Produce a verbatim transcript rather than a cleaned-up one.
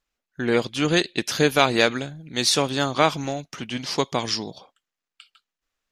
Leur durée est très variable mais survient rarement plus d'une fois par jour.